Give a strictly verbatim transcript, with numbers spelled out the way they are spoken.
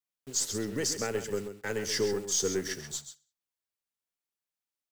through risk management and insurance solutions.